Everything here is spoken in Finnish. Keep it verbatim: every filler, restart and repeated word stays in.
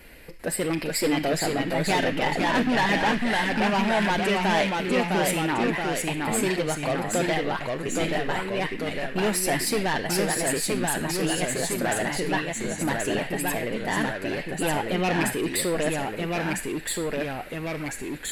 Mutta silloin kun siinä toisaalta järkeä nähdä, mä huomaan, että jotain siinä on, että silti vaikka ollut todella hyviä, jossain syvällä, syvällä, syvällä, syvällä, syvällä, syvällä, mä tiedän, että selvitään. Ja varmasti yksi suuri, ja varmasti yksi suuri, ja varmasti yksi